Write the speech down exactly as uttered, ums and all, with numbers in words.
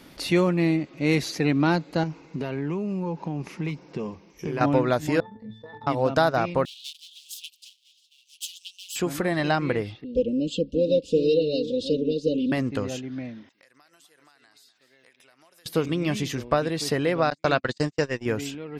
La población agotada por sufren el hambre, pero no se puede acceder a las reservas de alimentos. Hermanos y hermanas, el clamor de estos niños y sus padres se eleva hasta la presencia de Dios.